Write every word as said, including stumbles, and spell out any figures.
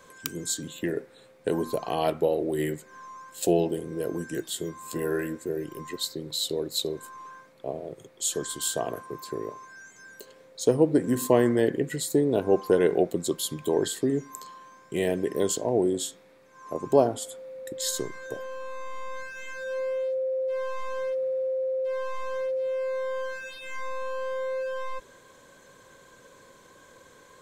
You can see here that with the oddball wave folding that we get some very, very interesting sorts of uh, sorts of sonic material. So I hope that you find that interesting. I hope that it opens up some doors for you. And as always, have a blast. Catch you soon. Bye.